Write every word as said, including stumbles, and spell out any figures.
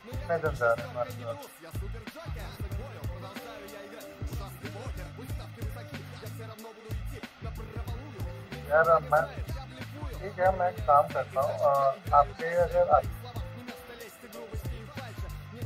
Med den där. यार मैं ठीक है मैं काम करता हूँ आपके अगर